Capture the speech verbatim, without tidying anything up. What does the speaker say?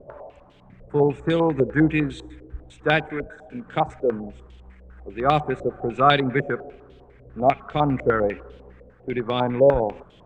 fulfill the duties, statutes, and customs of the office of presiding bishop, not contrary to divine law.